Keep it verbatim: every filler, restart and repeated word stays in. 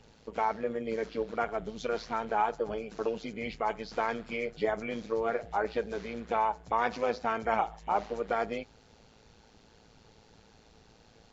मुकाबले में नीरज चोपड़ा का दूसरा स्थान रहा, तो वहीं पड़ोसी देश पाकिस्तान के जैवलिन थ्रोअर अरशद नदीम का पांचवा स्थान रहा। आपको बता दें